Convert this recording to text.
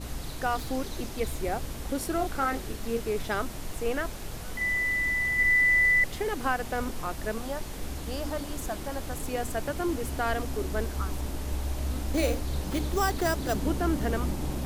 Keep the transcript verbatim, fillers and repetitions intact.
काफूर् इत्यस्य खुस्रो खान् इत्येतेषां सेना दक्षिणभारतम् आक्रम्य देहली सल्तनतस्य सततं विस्तारं कुर्वन् आसीत्। युद्धे जित्वा च प्रभूतं धनं